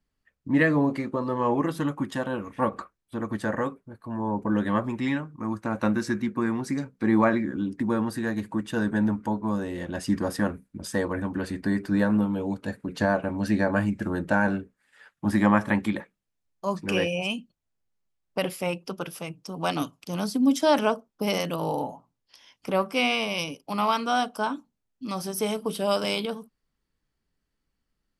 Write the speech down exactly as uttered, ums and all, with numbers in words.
Mira, como que cuando me aburro suelo escuchar el rock. Suelo escuchar rock, es como por lo que más me inclino. Me gusta bastante ese tipo de música, pero igual el tipo de música que escucho depende un poco de la situación. No sé, por ejemplo, si estoy estudiando me gusta escuchar música más instrumental, música más tranquila. Si Ok, no me... perfecto, perfecto. Bueno, yo no soy mucho de rock, pero creo que una banda de acá, no sé si has escuchado de ellos,